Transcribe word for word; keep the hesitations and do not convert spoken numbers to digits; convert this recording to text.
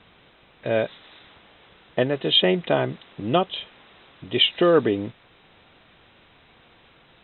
uh, and at the same time not disturbing